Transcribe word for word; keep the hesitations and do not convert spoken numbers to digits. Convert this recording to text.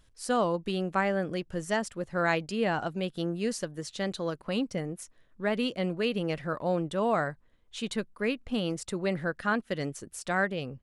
So, being violently possessed with her idea of making use of this gentle acquaintance, ready and waiting at her own door, she took great pains to win her confidence at starting.